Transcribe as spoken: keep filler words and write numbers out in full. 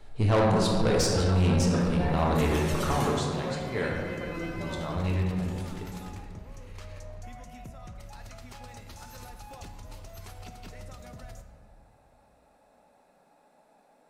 He held this place as a means of being nominated for Congress the next year. He was nominated in